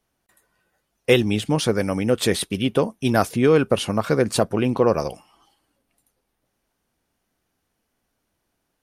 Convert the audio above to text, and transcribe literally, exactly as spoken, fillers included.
Él mismo se denominó Chespirito y nació el personaje del Chapulín Colorado.